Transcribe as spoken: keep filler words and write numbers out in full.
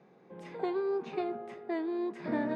ถึงคิดถึงเธอ